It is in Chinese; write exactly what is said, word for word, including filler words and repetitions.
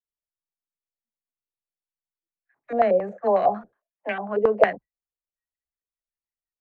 没错，然后就感